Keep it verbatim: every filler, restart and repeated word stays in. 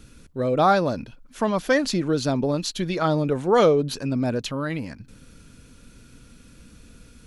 Rhode Island, from a fancied resemblance to the island of Rhodes in the Mediterranean.